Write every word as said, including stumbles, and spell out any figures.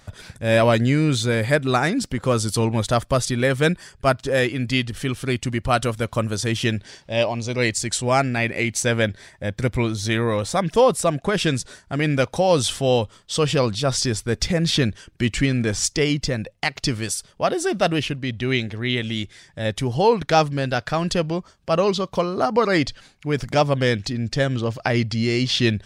uh, our news uh, headlines because it's almost half past eleven. But uh, indeed, feel free to be part of the conversation uh, on zero eight six one nine eight seven zero zero zero. Some thoughts, some questions. I mean, the cause for social justice, the tension between the state and activists. What is it that we should be doing really uh, to hold government accountable, but also collaborate with government in terms of ideation